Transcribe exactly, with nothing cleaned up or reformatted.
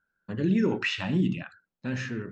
反正离得我便宜一点，但是